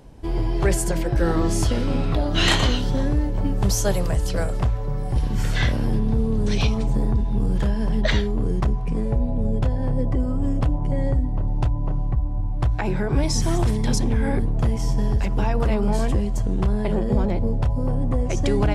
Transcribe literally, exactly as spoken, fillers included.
Wrists are for girls. I'm slitting my throat. I hurt myself, it doesn't hurt. I buy what I want, I don't want it. I do what I